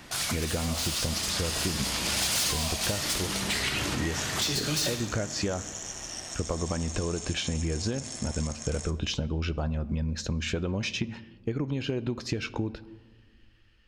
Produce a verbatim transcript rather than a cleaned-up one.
nielegalnym substancji psychoaktywnych. Celem podcastu jest edukacja, propagowanie teoretycznej wiedzy na temat terapeutycznego używania odmiennych stanów świadomości, jak również redukcja szkód